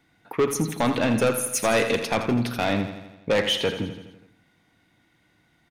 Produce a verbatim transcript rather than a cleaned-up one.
Kurzen Fronteinsatz zwei Etappen dreien Werkstätten.